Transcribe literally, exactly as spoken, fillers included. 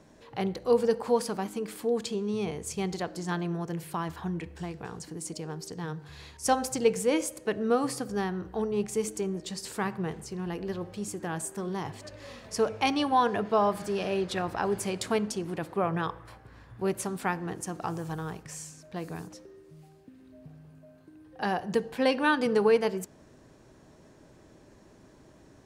And over the course of, I think, fourteen years, he ended up designing more than five hundred playgrounds for the city of Amsterdam. Some still exist, but most of them only exist in just fragments, you know, like little pieces that are still left. So anyone above the age of, I would say, twenty would have grown up with some fragments of Aldo van Eyck's playground. Uh, the playground, in the way that it's